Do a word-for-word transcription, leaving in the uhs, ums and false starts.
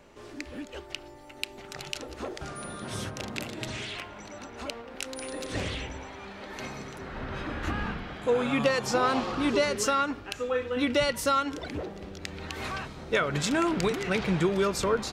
Oh, you dead, son? You dead, son? You dead, son? Yo, did you know Link can dual wield swords?